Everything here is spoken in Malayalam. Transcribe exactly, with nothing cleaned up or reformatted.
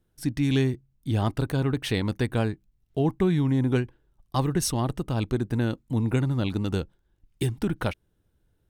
സിറ്റിയിലെ യാത്രക്കാരുടെ ക്ഷേമത്തേക്കാൾ ഓട്ടോ യൂണിയനുകൾ അവരുടെ സ്വാർത്ഥ താൽപ്പര്യത്തിന് മുൻഗണന നൽകുന്നത് എന്തൊരു കഷ്ട